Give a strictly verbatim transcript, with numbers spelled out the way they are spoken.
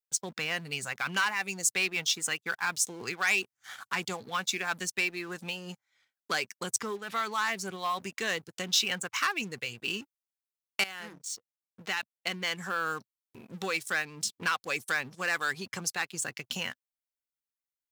this whole band. And he's like, I'm not having this baby. And she's like, you're absolutely right. I don't want you to have this baby with me. Like, let's go live our lives. It'll all be good. But then she ends up having the baby. And mm. that, and then her boyfriend, not boyfriend, whatever, he comes back. He's like, I can't.